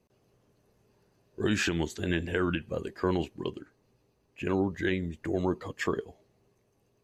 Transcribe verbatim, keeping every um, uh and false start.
Rousham was then inherited by the colonel's brother, General James Dormer Cottrell.